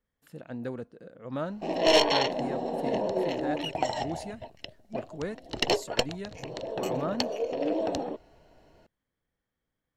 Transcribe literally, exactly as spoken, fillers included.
عن دولة عمان، كانت هي في في بدايتها كانت روسيا والكويت والسعودية وعمان